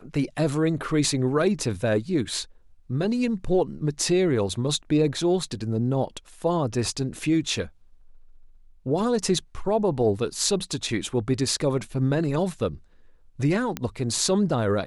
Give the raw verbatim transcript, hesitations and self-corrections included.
the ever-increasing rate of their use, many important materials must be exhausted in the not far distant future. While it is probable that substitutes will be discovered for many of them, the outlook in some directions